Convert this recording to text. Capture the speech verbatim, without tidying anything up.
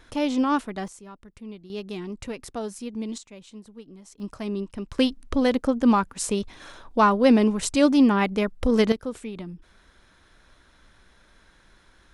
occasion offered us the opportunity again to expose the administration's weakness in claiming complete political democracy while women were still denied their political freedom.